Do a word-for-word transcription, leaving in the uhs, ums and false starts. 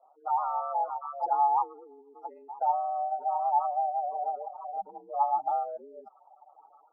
चांद सितारा हुआ हर